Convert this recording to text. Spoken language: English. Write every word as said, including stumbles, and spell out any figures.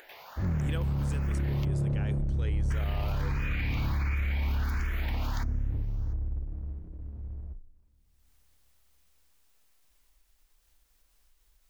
You know who's in this movie is the guy who plays uh